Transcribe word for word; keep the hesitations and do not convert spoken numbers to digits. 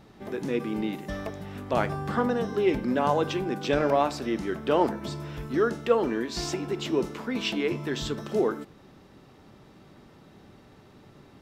that may be needed. By permanently acknowledging the generosity of your donors, your donors see that you appreciate their support